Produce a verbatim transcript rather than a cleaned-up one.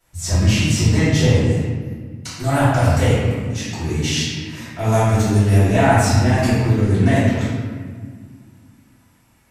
Se amicizie del genere non appartengono, ci incuriosisce, all'ambito delle alleanze, neanche a quello del network.